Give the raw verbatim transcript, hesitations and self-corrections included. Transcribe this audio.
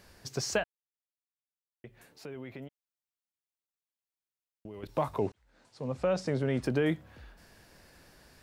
is to set so that we can use the wheel is buckled. So one of the first things we need to do